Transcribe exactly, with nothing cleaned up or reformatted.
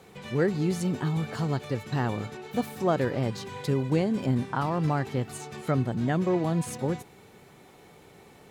We're using our collective power, the Flutter Edge, to win in our markets. From the number one sports